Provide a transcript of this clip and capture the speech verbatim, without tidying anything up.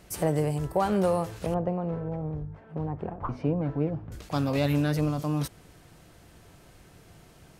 Sales de vez en cuando, yo no tengo ningún, ninguna clave. Y sí, me cuido. Cuando voy al gimnasio me lo tomo